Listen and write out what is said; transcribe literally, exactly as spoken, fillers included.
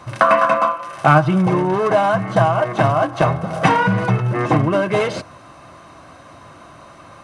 A signora, ciao ciao ciao, sulla che